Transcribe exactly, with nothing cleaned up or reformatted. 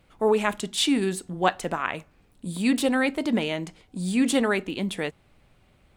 where we have to choose what to buy. You generate the demand, you generate the interest.